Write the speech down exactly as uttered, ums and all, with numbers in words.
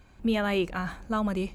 มีอะไรอีกอะเล่ามาดิ